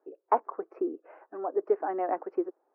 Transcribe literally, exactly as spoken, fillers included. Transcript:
equity and what the different, I know equity is a